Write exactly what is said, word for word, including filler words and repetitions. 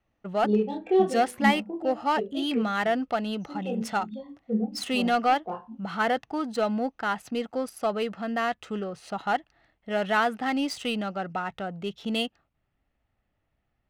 पर्वत, जसलाई कोह ई मारन पनि भनिन्छ, श्रीनगर, भारतको जम्मू काश्मीरको सबैभन्दा ठुलो सहर र राजधानी श्रीनगरबाट देखिने